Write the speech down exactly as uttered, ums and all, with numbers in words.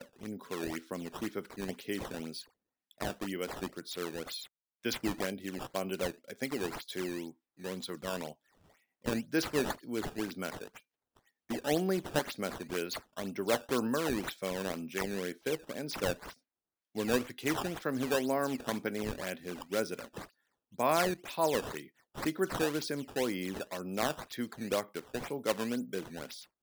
inquiry from the Chief of Communications at the U S Secret Service. This weekend, he responded, I, I think it was to Lawrence O'Donnell, and this was, was his message. The only text messages on Director Murray's phone on January fifth and sixth were notifications from his alarm company at his residence. By policy, Secret Service employees are not to conduct official government business